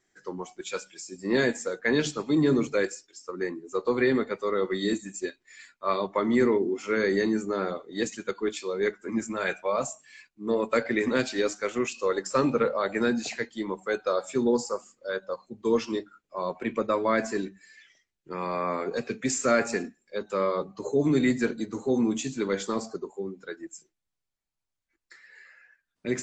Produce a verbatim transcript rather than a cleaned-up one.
кто, может быть, сейчас присоединяется, конечно, вы не нуждаетесь в представлении. За то время, которое вы ездите а, по миру, уже, я не знаю, есть ли такой человек, кто не знает вас, но так или иначе я скажу, что Александр а, Геннадьевич Хакимов – это философ, это художник, а, преподаватель, а, это писатель, это духовный лидер и духовный учитель вайшнавской духовной традиции.